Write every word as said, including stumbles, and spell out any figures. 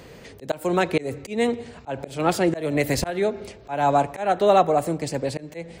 de tal forma que destinen al personal sanitario necesario para abarcar a toda la población que se presente